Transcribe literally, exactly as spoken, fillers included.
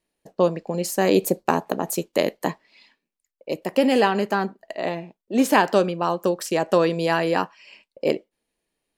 toimikunnissa itse päättävät sitten, että, että kenelle annetaan lisää toimivaltuuksia toimia. Ja,